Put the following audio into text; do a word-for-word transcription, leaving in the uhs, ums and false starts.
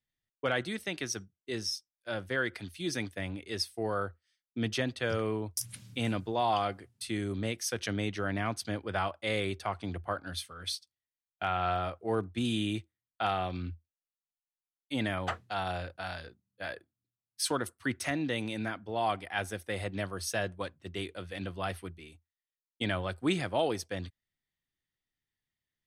What I do think is a is a very confusing thing is for Magento in a blog to make such a major announcement without A, talking to partners first, uh, or B, um, you know, uh, uh, uh, sort of pretending in that blog as if they had never said what the date of end of life would be. You know, like we have always been